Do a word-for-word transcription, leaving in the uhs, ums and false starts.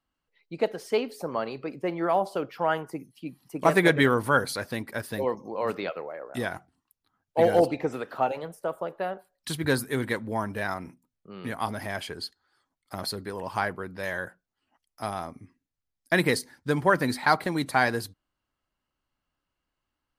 You get to save some money, but then you're also trying to to, to get. I think it'd be reversed. I think I think or or the other way around. Yeah. Because, oh, oh, because of the cutting and stuff like that. Just because it would get worn down, mm. you know, on the hashes, uh, so it'd be a little hybrid there. Um, any case, the important thing is how can we tie this